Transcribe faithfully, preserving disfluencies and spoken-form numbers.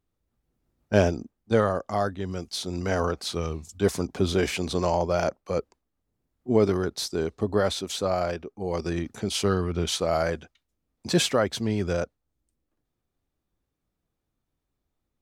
And there are arguments and merits of different positions and all that, but whether it's the progressive side or the conservative side, it just strikes me that